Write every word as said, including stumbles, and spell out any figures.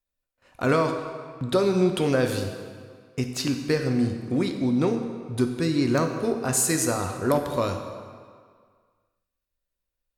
Alors, donne-nous ton avis. Est-il permis, oui ou non, de payer l'impôt à César, l'empereur ?